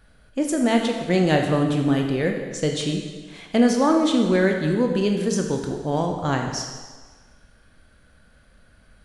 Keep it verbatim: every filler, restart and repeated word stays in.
"It's a magic ring I've loaned you, my dear," said she, "and as long as you wear it you will be invisible to all eyes."